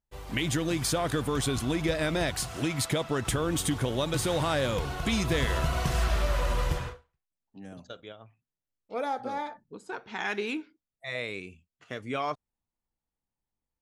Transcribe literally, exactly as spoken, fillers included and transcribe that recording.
Major League Soccer versus Liga M X. Leagues Cup returns to Columbus, Ohio. Be there. Yeah. What's up, y'all? What up, Pat? What's up, Patty? Hey, have y'all